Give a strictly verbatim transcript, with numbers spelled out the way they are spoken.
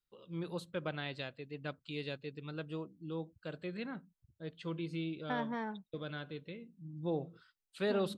उस पे बनाए जाते थे, डब किए जाते थे, मतलब जो लोग करते थे ना, एक छोटी सी अ, हाँ हाँ। जो बनाते थे वो। फिर हम्म। उस